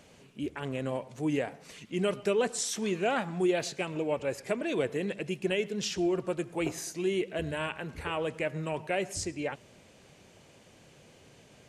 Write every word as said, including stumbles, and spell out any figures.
i angen o fwyaf. Un o'r dyletswyddau mwyaf sydd gan Lywodraeth Cymru wedyn ydy gwneud yn siŵr bod y gweithlu yna yn cael y gefnogaeth sydd i angen.